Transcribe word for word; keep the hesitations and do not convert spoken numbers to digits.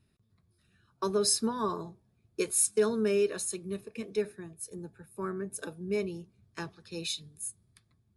Although small, it still made a significant difference in the performance of many applications.